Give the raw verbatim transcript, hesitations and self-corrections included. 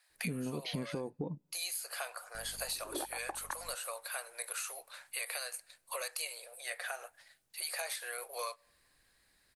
嗯，我听说过。第一次看可能是在小学、初中的时候看的那个书，也看了，后来电影也看了。就一开始我